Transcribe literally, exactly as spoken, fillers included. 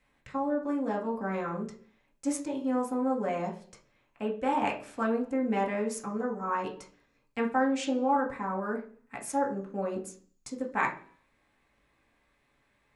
tolerably level ground, distant hills on the left, a beck flowing through meadows on the right, and furnishing water power at certain points to the back.